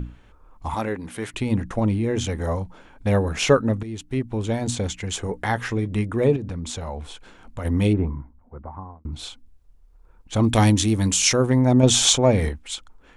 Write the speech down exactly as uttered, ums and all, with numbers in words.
one hundred fifteen or twenty years ago, there were certain of these people's ancestors who actually degraded themselves by mating with the Huns, sometimes even serving them as slaves,